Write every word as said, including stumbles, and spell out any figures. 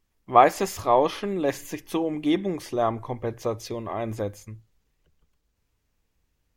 Weißes Rauschen lässt sich zur Umgebungslärmkompensation einsetzen.